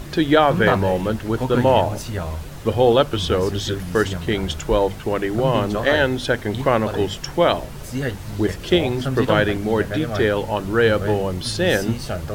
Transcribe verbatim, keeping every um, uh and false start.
to Yahweh moment with them all. The whole episode is in First Kings twelve twenty-one and Second Chronicles twelve, with Kings providing more detail on Rehoboam's sin